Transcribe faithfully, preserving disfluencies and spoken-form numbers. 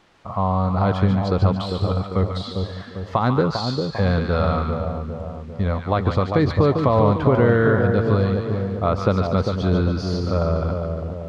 on iTunes that helps uh, folks find us, and um, you know, like us on Facebook, follow on Twitter, and definitely uh, send us messages. Uh,